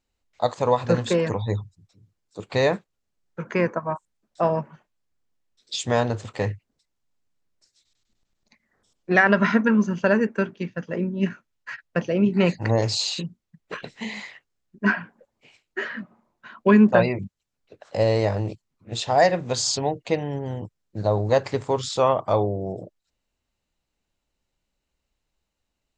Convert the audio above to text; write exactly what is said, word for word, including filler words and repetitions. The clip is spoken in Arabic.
اكتر واحده نفسك تركيا. تروحيها؟ تركيا؟ تركيا طبعا. اه. اشمعنى تركيا؟ لا، انا بحب المسلسلات التركي فتلاقيني فتلاقيني هناك. ماشي. وانت؟ طيب، آه يعني مش عارف، بس ممكن لو جات لي فرصة، أو